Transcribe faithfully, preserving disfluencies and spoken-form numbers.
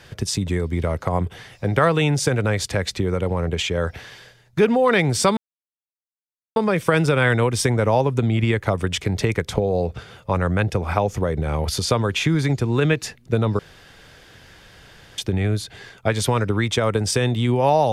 at c j o b dot com. And Darlene sent a nice text here that I wanted to share. Good morning. Some of my friends and I are noticing that all of the media coverage can take a toll on our mental health right now. So some are choosing to limit the number of the news. I just wanted to reach out and send you all